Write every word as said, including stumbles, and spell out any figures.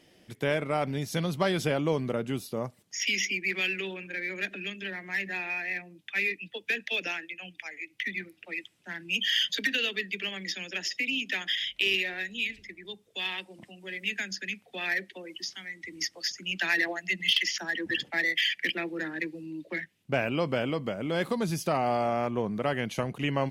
terra, se non sbaglio sei a Londra, giusto? Sì, sì, vivo a Londra, vivo a Londra oramai da eh, un paio, un po', bel po' d'anni, non un paio, più di un paio d'anni. Subito dopo il diploma mi sono trasferita e uh, niente, vivo qua, compongo le mie canzoni qua e poi giustamente mi sposto in Italia quando è necessario per fare, per lavorare comunque. Bello, bello, bello. E come si sta a Londra? Che c'è un clima